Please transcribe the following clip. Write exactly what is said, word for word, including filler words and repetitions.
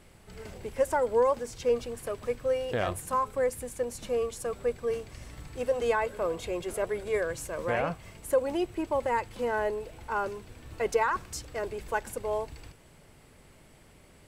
Because our world is changing so quickly, yeah. and software systems change so quickly, even the iPhone changes every year or so, right? Yeah. So we need people that can um, adapt and be flexible